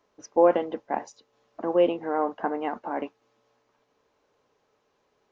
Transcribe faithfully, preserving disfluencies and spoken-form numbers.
was bored and depressed, awaiting her own coming-out party.